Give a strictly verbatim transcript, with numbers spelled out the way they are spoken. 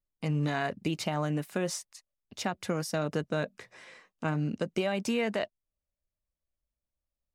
in uh, detail in the first chapter or so of the book. Um, but the idea that